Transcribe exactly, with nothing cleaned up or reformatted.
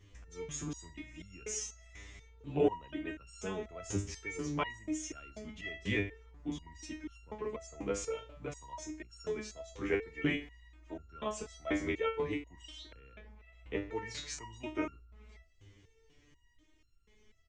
As opções são de vias, lona, alimentação, então essas despesas mais iniciais do dia a dia, os municípios, com a aprovação dessa, dessa nossa intenção, desse nosso projeto de lei, vão ter um acesso mais imediato a recursos. É, é por isso que estamos lutando.